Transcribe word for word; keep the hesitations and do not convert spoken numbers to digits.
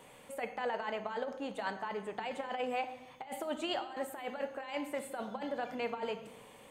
सट्टा लगाने वालों की जानकारी जुटाई जा रही है। एसओजी और साइबर क्राइम से संबंध रखने वाले